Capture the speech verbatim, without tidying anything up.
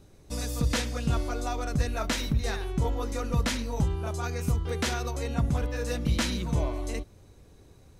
Me sostengo en la palabra de la Biblia, como Dios lo dijo, la paga de esos pecados es la muerte de mi hijo.